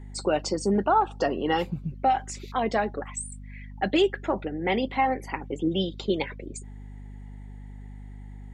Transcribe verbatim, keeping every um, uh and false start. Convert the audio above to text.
squirters in the bath, don't you know? But I digress. A big problem many parents have is leaky nappies.